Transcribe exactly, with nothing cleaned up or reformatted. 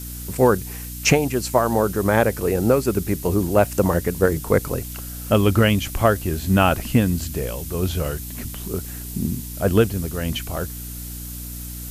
forward changes far more dramatically, and those are the people who left the market very quickly. Uh, LaGrange Park is not Hinsdale. Those are... Compl- I lived in LaGrange Park.